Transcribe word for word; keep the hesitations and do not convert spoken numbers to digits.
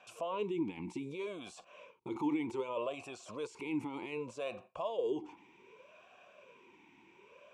finding them to use. According to our latest Risk Info N Z poll,